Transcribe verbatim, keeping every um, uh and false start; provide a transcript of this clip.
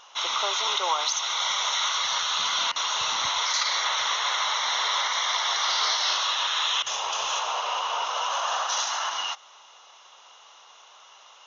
The closing doors.